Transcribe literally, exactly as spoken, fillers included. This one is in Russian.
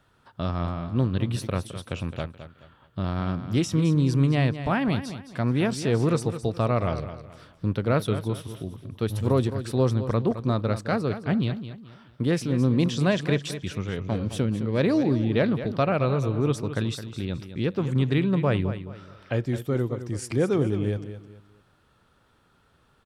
ну, на регистрацию, скажем так. Если мне не изменяет память, конверсия выросла в полтора раза в интеграцию с госуслугами. То есть вроде как сложный продукт, надо рассказывать, а нет. Если ну, меньше знаешь, крепче спишь уже. Я, по-моему, все не говорил, и реально в полтора раза выросло количество клиентов. И это внедрили на бою. А эту историю как-то исследовали или нет?